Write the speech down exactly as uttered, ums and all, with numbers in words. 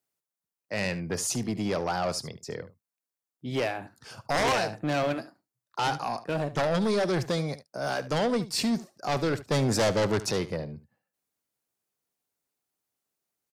and the C B D allows me to. Yeah. All yeah. I, no. And, I, I, go ahead. The only other thing, uh, the only two th- other things I've ever taken